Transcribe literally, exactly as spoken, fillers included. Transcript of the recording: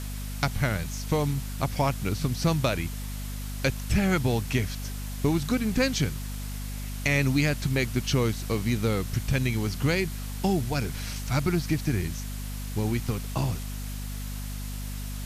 a parents, from a partner, from somebody. A terrible gift, but with good intention. And we had to make the choice of either pretending it was great, oh, what a fabulous gift it is. Well, we thought, oh,